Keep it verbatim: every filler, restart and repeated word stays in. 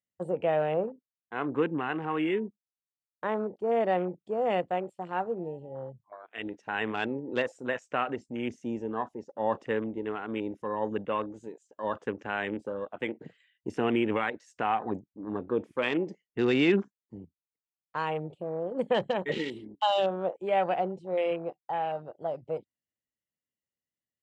How's it going? I'm good, man. How are you? I'm good. I'm good. Thanks for having me here. Uh, Anytime, man. Let's let's start this new season off. It's autumn, do you know what I mean? For all the dogs, it's autumn time. So I think it's only right to start with my good friend. Who are you? I'm Karen. Um, yeah, we're entering um like bit